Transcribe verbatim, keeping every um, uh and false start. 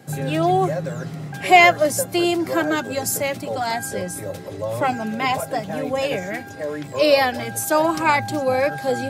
You have a steam come up your safety glasses from the mask that you wear, and it's so hard to work because you